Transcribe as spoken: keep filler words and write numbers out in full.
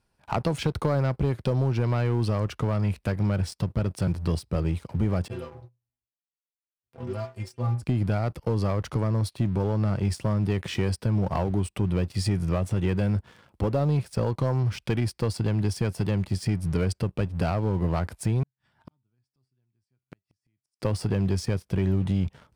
A to všetko aj napriek tomu, že majú zaočkovaných takmer sto percent dospelých obyvateľov. Podľa islandských dát o zaočkovanosti bolo na Islande k šiestemu augustu dvetisícdvadsaťjeden podaných celkom štyristosedemdesiatsedem tisíc dvestopäť dávok vakcín a dvestosedemdesiatpäť tisíc stosedemdesiattri ľudí